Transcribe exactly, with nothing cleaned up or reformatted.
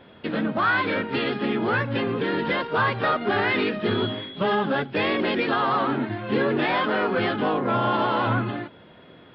Even while you're busy working, do just like the birdies do. Though the day may be long, you never will go wrong.